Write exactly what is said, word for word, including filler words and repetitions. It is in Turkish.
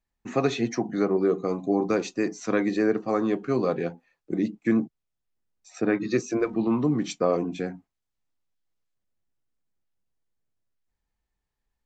Urfa'da şey çok güzel oluyor kanka. Orada işte sıra geceleri falan yapıyorlar ya. Böyle ilk gün sıra gecesinde bulundun mu hiç daha önce?